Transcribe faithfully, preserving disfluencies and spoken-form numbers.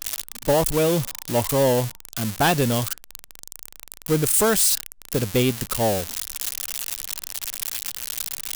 Bothwell, Loch Awe and Badenoch were the first that obeyed the call.